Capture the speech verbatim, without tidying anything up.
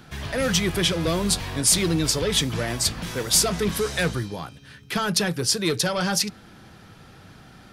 energy-efficient loans, and ceiling insulation grants, there is something for everyone. Contact the City of Tallahassee